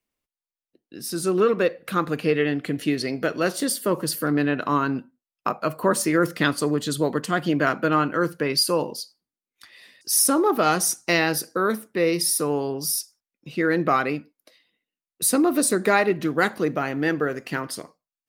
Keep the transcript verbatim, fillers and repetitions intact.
this is a little bit complicated and confusing, but let's just focus for a minute on, of course, the Earth Council, which is what we're talking about, but on earth-based souls. Some of us as earth-based souls here in body, some of us are guided directly by a member of the council.